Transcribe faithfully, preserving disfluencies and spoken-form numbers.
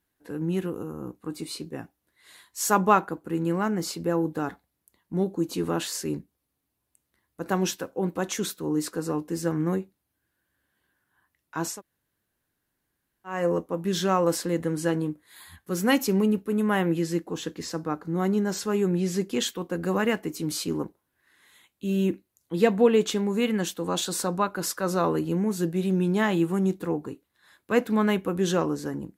мир против себя. Собака приняла на себя удар. Мог уйти ваш сын. Потому что он почувствовал и сказал: ты за мной. А собака побежала следом за ним. Вы знаете, мы не понимаем язык кошек и собак, но они на своем языке что-то говорят этим силам. И я более чем уверена, что ваша собака сказала ему: забери меня, его не трогай. Поэтому она и побежала за ним.